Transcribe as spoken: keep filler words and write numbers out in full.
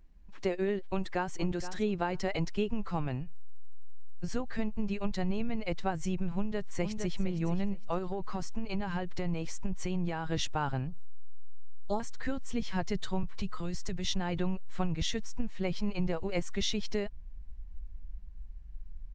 der Öl- und Gasindustrie weiter entgegenkommen. So könnten die Unternehmen etwa siebenhundertsechzig Millionen Euro Kosten innerhalb der nächsten zehn Jahre sparen. Erst kürzlich hatte Trump die größte Beschneidung von geschützten Flächen in der U S-Geschichte